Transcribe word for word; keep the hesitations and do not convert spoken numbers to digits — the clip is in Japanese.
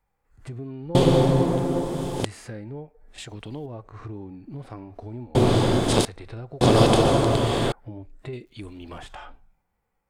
自分の実際の仕事のワークフローの参考にもさせていただこうかなと思って読みました。